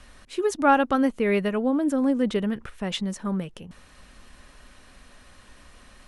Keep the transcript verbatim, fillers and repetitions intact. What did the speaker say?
She was brought up on the theory that a woman's only legitimate profession is homemaking.